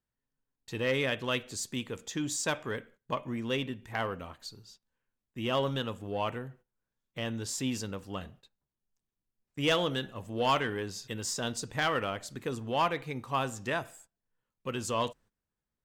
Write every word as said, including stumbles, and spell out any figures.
Today, I'd like to speak of two separate but related paradoxes, the element of water and the season of Lent. The element of water is, in a sense, a paradox because water can cause death, but is also